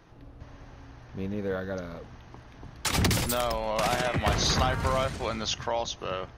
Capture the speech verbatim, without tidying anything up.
Me neither. I got a. No, I have my sniper rifle and this crossbow.